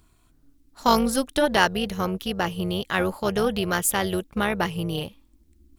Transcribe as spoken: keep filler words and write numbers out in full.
সংযুক্ত দাবী ধমকি বাহিনী আৰু সদৌ ডিমাছা লুটমাৰ বাহিনীয়ে